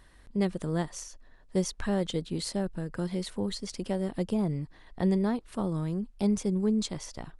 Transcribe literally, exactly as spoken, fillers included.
Nevertheless, this perjured usurper got his forces together again, and the night following entered Winchester.